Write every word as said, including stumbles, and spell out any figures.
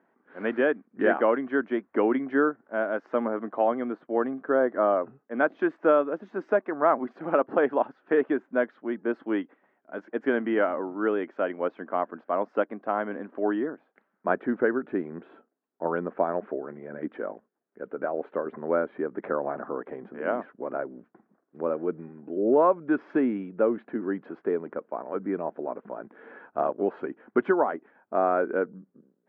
And they did. Yeah. Jake Oettinger, Jake Goettinger, uh, as some have been calling him this morning, Craig. Uh, and that's just uh, that's just the second round. We still got to play Las Vegas next week, this week. It's, it's going to be a really exciting Western Conference Final, second time in, in four years. My two favorite teams are in the Final Four in the N H L. You have the Dallas Stars in the West. You have the Carolina Hurricanes in the yeah. East. What I what I would love to see those two reach the Stanley Cup Final. It'd be an awful lot of fun. Uh, we'll see. But you're right. Uh, uh,